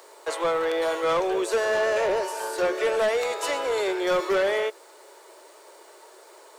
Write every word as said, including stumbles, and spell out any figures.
There's worry and roses circulating in your brain.